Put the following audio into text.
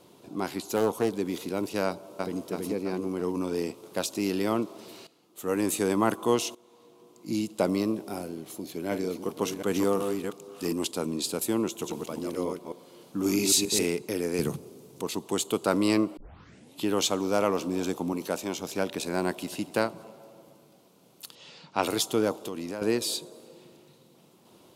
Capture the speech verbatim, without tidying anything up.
Magistrado juez de Vigilancia Penitenciaria número uno de Castilla y León, Florencio de Marcos, y también al funcionario del Cuerpo Superior de nuestra Administración, nuestro compañero Luis eh, Heredero. Por supuesto, también quiero saludar a los medios de comunicación social que se dan aquí cita, al resto de autoridades